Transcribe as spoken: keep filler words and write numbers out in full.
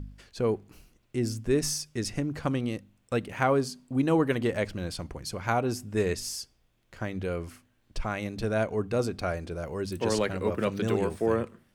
So is this, is him coming in, like how is, we know we're going to get X-Men at some point. So how does this kind of tie into that, or does it tie into that? Or is it just or like kind of open up the door for thing? It?